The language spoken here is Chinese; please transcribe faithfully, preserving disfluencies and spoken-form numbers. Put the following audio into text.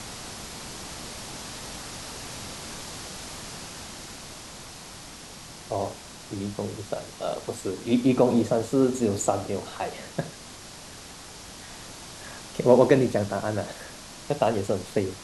哦，愚公移山，呃，不是，愚愚公移山是只有山没有海。我我跟你讲答案了，那答案也是很废。